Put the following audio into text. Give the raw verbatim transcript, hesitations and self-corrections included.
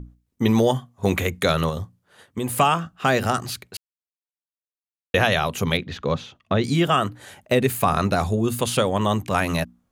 Min mor, hun kan ikke gøre noget. Min far har iransk. Det har jeg automatisk også. Og i Iran er det faren, der er hovedforsørger, når en dreng er